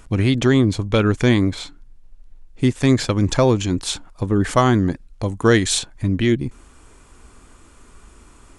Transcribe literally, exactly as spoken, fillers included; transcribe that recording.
But he dreams of better things. He thinks of intelligence, of refinement, of grace and beauty.